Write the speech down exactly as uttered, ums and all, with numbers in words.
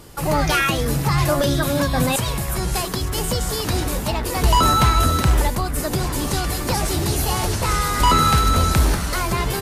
Con trai, tôi bị không tình yêu.